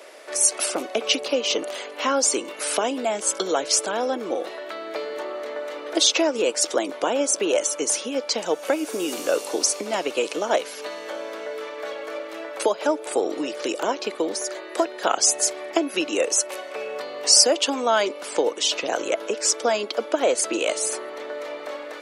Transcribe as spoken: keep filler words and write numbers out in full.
from education, housing, finance, lifestyle and more. Australia Explained by S B S is here to help brave new locals navigate life. For helpful weekly articles, podcasts and videos, search online for Australia Explained by S B S.